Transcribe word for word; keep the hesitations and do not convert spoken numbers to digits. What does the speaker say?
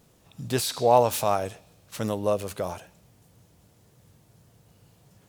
disqualified from the love of God.